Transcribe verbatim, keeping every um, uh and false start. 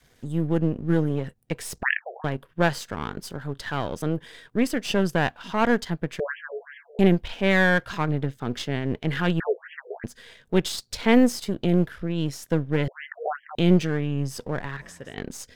you wouldn't really expect, like restaurants or hotels. And research shows that hotter temperatures can impair cognitive function and how you, which tends to increase the risk of injuries or accidents.